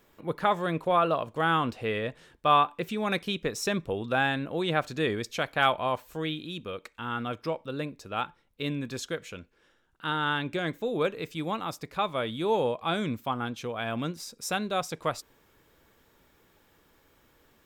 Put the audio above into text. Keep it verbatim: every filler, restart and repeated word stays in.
We're covering quite a lot of ground here, but if you want to keep it simple, then all you have to do is check out our free ebook, and I've dropped the link to that in the description. And going forward, if you want us to cover your own financial ailments, send us a question.